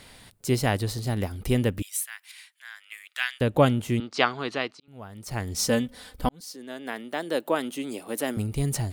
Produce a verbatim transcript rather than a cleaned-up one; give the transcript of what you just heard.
接下来就剩下两天的比赛，那女单的冠军将会在今晚产生，同时呢，男单的冠军也会在明天产生。